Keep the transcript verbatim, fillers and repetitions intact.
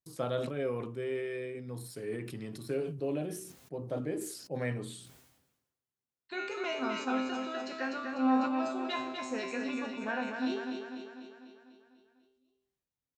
costar alrededor de, no sé, quinientos dólares, o tal vez, o menos. Creo que menos. Ahorita estuve checando como, como es un viaje que sé que es muy popular aquí.